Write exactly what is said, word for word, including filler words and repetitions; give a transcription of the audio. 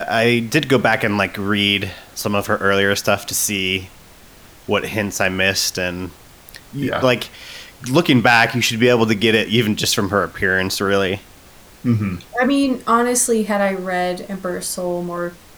I did go back and like read some of her earlier stuff to see what hints I missed, and yeah. like looking back, you should be able to get it even just from her appearance, really. Mm-hmm. I mean, honestly, had I read Emperor's Soul more